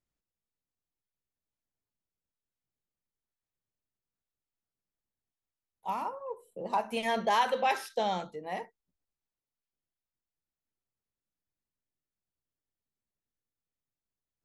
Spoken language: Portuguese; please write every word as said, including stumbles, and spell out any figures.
Ah, já tinha andado bastante, né?